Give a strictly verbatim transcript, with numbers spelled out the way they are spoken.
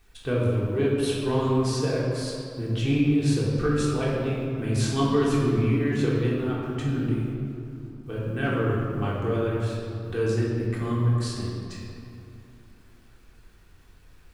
Of the rib-sprung sex, the genius of purse lightning may slumber through years of inopportunity, but never, my brothers, does it become extinct.